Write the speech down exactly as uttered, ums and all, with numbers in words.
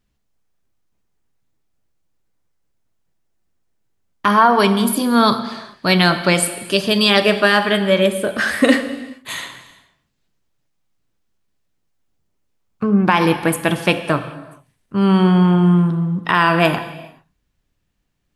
Ah, buenísimo. Bueno, pues qué genial que pueda aprender eso. Mm, Vale, pues perfecto. Mm, a ver.